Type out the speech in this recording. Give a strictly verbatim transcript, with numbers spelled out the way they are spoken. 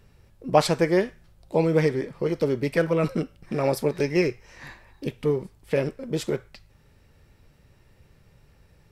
বাসা থেকে কমই বাহির হই, তবে বিকেলবেলা নামাজ পড়তে গিয়ে একটু ফ্রেন্ড বিশেষ করে